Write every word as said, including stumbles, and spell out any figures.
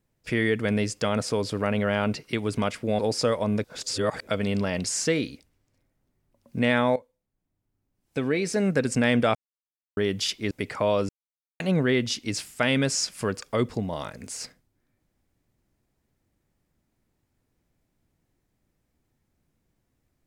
period when these dinosaurs were running around, it was much warmer also on the surface of an inland sea. Now, the reason that it's named after Ridge is because Lightning Ridge is famous for its opal mines.